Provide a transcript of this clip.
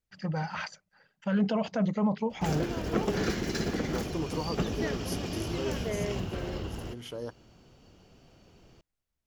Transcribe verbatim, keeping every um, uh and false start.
بتبقى احسن. فهل انت رحت قبل كده مطروح ولا لا؟ رحت مطروح قبل كده بس كنت صغير، مش أي